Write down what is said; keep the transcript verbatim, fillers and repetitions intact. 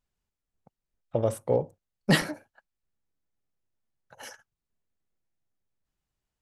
タバスコ。